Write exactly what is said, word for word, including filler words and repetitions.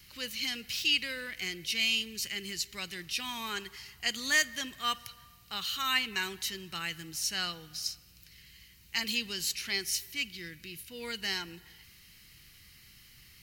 with him Peter and James and his brother John, and led them up a high mountain by themselves. And he was transfigured before them,